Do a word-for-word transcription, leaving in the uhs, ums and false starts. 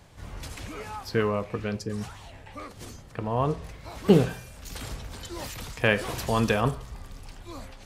to uh, prevent him. Come on. Okay, that's one down.